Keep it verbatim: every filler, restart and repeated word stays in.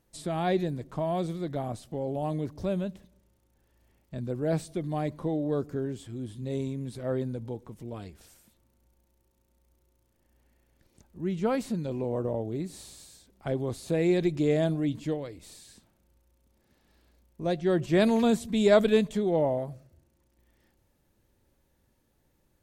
side in the cause of the gospel, along with Clement and the rest of my co-workers whose names are in the book of life. Rejoice in the Lord always. I will say it again, rejoice. Let your gentleness be evident to all.